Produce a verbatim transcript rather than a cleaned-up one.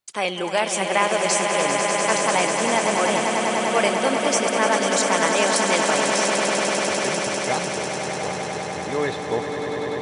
Hasta el lugar sagrado de Siquem, hasta la encina de Morena. Por entonces estaban los cananeos en el país. Yo escojo